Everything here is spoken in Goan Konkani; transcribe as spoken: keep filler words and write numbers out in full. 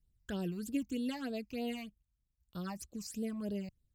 कालूच घेतिल्ले हांवें केळे. आज कुसले मरे.